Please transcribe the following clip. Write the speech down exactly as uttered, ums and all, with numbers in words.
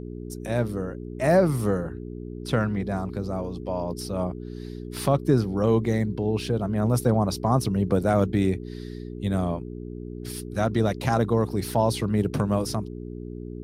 ever, ever turned me down because I was bald. So fuck this Rogaine bullshit. I mean, unless they want to sponsor me, but that would be, you know, that'd be like categorically false for me to promote something